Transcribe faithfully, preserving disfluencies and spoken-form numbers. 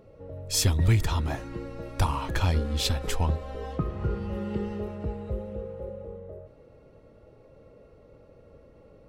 想为他们打开一扇窗。